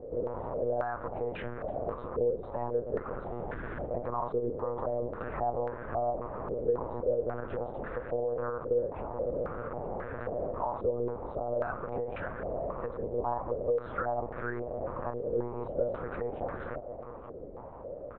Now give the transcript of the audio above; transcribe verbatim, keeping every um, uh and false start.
All application support standard frequency, and can also be programmed to handle uh, the frequency that is unadjusted for forward or direction. Also in the solid application is compliant with both Stratum three and three D specifications.